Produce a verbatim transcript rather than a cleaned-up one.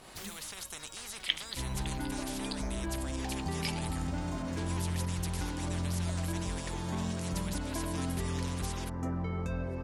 To assist in easy conversions and fast sharing needs for YouTube GiftMaker, users need to copy their desired video U R L into a specified field on the software.